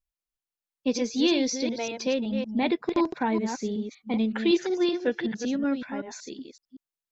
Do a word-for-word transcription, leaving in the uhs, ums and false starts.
It is used in maintaining medical privacy and increasingly for consumer privacy.